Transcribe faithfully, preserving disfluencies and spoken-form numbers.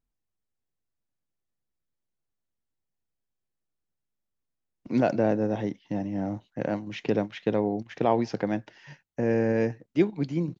لا، ده ده ده حقيقي يعني. آه، آه، مشكلة مشكلة ومشكلة عويصة كمان. آه، ديجو جودين